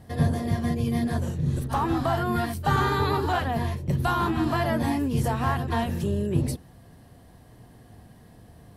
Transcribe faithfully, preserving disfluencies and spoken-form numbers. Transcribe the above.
Another, never need another. If I'm butter, if I'm butter, if I'm butter, then he's a hot knife. He makes